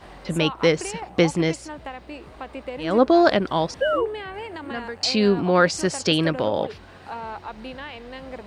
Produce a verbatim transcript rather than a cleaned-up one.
to make this business scalable and also to more sustainable.